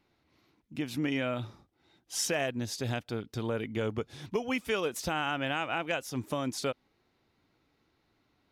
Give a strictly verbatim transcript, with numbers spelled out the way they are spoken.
gives me a sadness to have to, to let it go. But but we feel it's time, and I've, I've got some fun stuff.